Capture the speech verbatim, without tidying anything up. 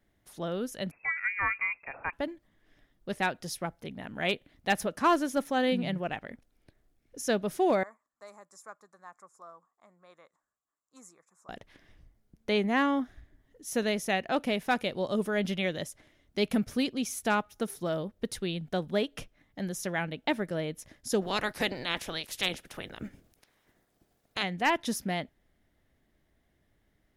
flows and happen without disrupting them, right? That's what causes the flooding mm-hmm. and whatever. So before, they had disrupted the natural flow and made it easier to flood. They now, so they said, okay, fuck it, we'll over-engineer this. They completely stopped the flow between the lake and the surrounding Everglades, so water couldn't naturally exchange between them. And that just meant